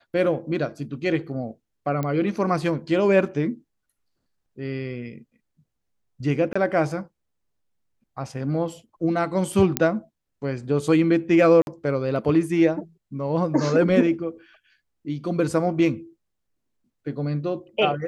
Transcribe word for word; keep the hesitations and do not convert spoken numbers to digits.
Pero mira, si tú quieres, como para mayor información, quiero verte, eh, llégate a la casa, hacemos una consulta, pues yo soy investigador, pero de la policía, no, no de médico, y conversamos bien. Te comento, a Eh,